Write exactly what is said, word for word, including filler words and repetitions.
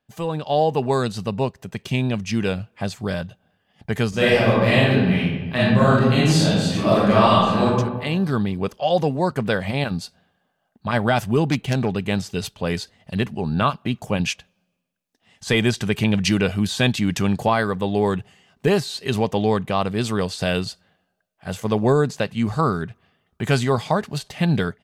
fulfilling all the words of the book that the king of Judah has read. Because they have abandoned me and burned incense to other gods, to anger me with all the work of their hands. My wrath will be kindled against this place, and it will not be quenched. Say this to the king of Judah, who sent you to inquire of the Lord. This is what the Lord God of Israel says. As for the words that you heard, because your heart was tender